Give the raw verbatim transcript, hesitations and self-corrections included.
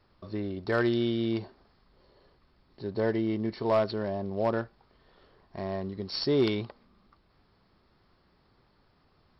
the dirty the dirty neutralizer and water, and you can see